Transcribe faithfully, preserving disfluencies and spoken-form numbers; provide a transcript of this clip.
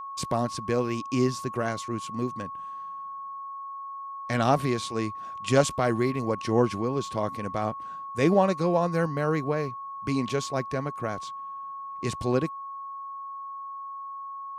responsibility is the grassroots movement. And obviously, just by reading what George Will is talking about, they want to go on their merry way, being just like Democrats. Is political